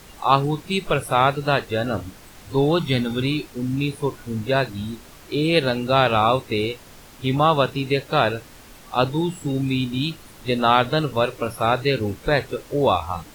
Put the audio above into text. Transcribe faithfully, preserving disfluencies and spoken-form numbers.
आहूति प्रसाद दा जन्म दो जनवरी उन्नीस सौ ठुंजा गी ए रंगा राव ते हिमावती दे घर अदुसुमिली जनार्दन वर प्रसाद दे रूपै च होआ हा।